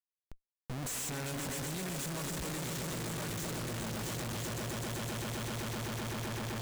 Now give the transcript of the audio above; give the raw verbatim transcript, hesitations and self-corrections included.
Więc nie wiem, czy mam odpowiedzieć.